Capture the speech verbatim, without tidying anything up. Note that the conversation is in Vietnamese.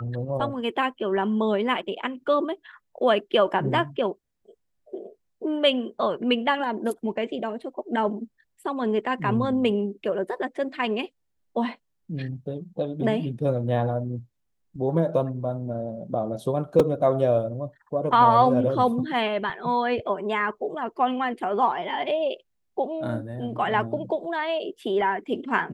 Đúng rồi. Xong rồi người ta kiểu là mời lại để ăn cơm ấy. Ui, kiểu cảm giác Ừ. kiểu mình ở mình đang làm được một cái gì đó cho cộng đồng, xong rồi người ta Ừ. cảm ơn mình kiểu là rất là chân thành ấy. Ui, Ừ. Tại, tại vì bình, đấy. bình thường ở nhà là bố mẹ toàn bằng ờ, bảo là xuống ăn cơm cho tao nhờ, đúng không? Có được nhờ bây giờ Không, đâu. không hề bạn ơi, ở nhà cũng là con ngoan trò giỏi đấy, cũng À, đấy à, gọi là cũng à, cũng đấy, chỉ là thỉnh thoảng